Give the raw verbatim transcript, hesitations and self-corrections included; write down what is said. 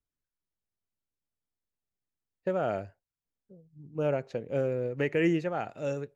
ใช่ป่ะเมื่อรักฉันเออเบเกอรี่ใช่ป่ะเออ